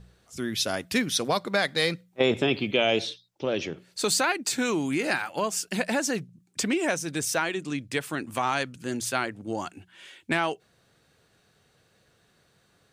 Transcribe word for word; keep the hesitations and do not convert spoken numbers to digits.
through side two. So welcome back, Dane. Hey, thank you, guys. Pleasure. So side two, yeah, well, has a to me has a decidedly different vibe than side one. Now,